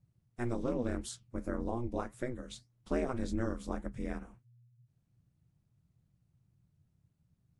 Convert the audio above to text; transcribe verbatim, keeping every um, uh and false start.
And the little imps, with their long black fingers, play on his nerves like a piano.